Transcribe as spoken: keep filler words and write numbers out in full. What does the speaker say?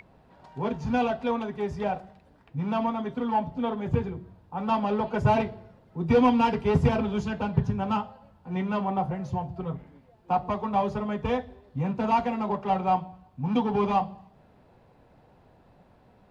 Original అట్లే ఉన్నది కేసీఆర్. నిన్న మొన్న మిత్రులు పంపుతున్నారు మెసేజ్లు, అన్న మళ్ళొక్కసారి ఉద్యమం నాటి కేసీఆర్ ను చూసినట్టు అనిపించింది అన్న, నిన్న మొన్న ఫ్రెండ్స్ పంపుతున్నారు. తప్పకుండా అవసరమైతే ఎంత దాకా కొట్లాడదాం, ముందుకు పోదాం.